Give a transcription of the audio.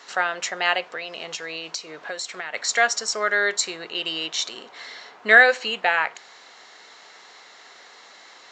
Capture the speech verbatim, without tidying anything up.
from traumatic brain injury to post-traumatic stress disorder to A D H D. Neurofeedback